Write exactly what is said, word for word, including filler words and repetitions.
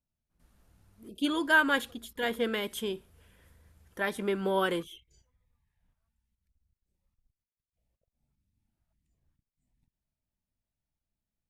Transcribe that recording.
E que lugar mais que te traz remete, traz memórias?